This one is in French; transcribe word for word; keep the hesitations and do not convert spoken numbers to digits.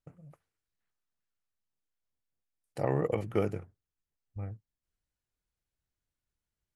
Tower of God. Ouais.